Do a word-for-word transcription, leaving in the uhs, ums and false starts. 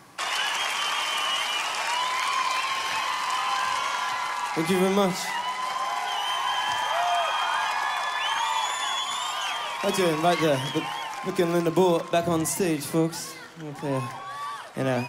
Thank you very much. I'd like to invite the, the Vic and Linda Bull back on stage, folks. Okay. And uh,